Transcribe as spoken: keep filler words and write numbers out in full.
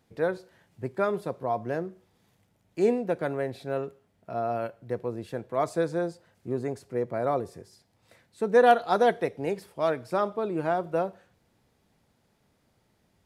becomes a problem in the conventional uh, deposition processes using spray pyrolysis. So, there are other techniques. For example, you have the